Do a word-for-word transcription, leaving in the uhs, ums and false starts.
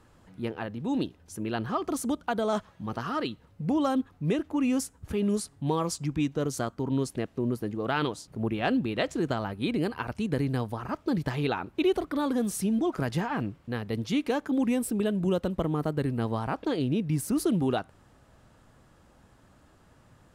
yang ada di bumi. Sembilan hal tersebut adalah matahari, bulan, Merkurius, Venus, Mars, Jupiter, Saturnus, Neptunus, dan juga Uranus. Kemudian beda cerita lagi dengan arti dari Navaratna di Thailand. Ini terkenal dengan simbol kerajaan. Nah, dan jika kemudian sembilan bulatan permata dari Navaratna ini disusun bulat,